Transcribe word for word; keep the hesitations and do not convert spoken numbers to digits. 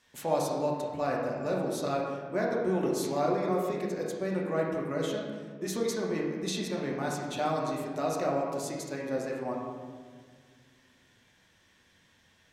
sacrifice a lot to play at that level. So we had to build it slowly, and I think it's, it's been a great progression. This week's going to be this year's going to be a massive challenge if it does go up to six teams as everyone